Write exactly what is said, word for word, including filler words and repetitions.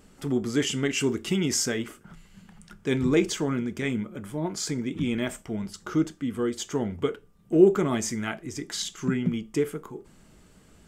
position, make sure the king is safe. Then later on in the game, advancing the e and f pawns could be very strong, but organising that is extremely difficult.